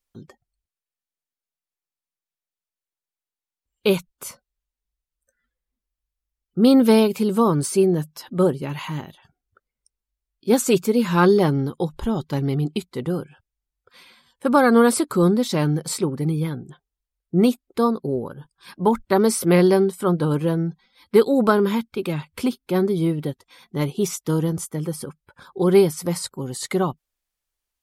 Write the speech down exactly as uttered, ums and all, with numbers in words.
ett. Min väg till vansinnet börjar här. Jag sitter i hallen och pratar med min ytterdörr. För bara några sekunder sedan slog den igen. nitton år, borta med smällen från dörren, det obarmhärtiga, klickande ljudet när hissdörren ställdes upp och resväskor skrap.